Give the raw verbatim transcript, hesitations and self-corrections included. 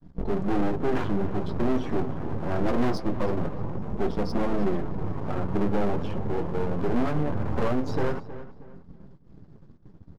То есть более точно, по встречу нормандский формат. То есть основные переговорщики — это Германия, Франция,